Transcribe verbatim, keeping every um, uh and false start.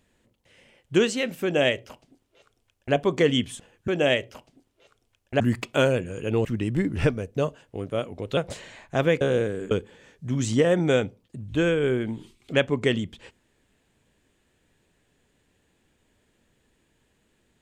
Deuxième fenêtre, l'Apocalypse. Fenêtre, Luc un, l'annonce tout début, là maintenant, on n'est pas au contraire, avec euh, douzième de l'Apocalypse.